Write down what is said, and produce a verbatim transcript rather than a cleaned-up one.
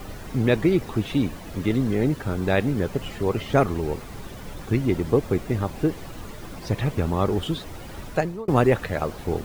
मैं गई खुशी ये मान खानदारनी मे कर शोर शर लोग तो ये बह पत्मे हफ्त सठा बेमार ओसुस तमें ख्याल थो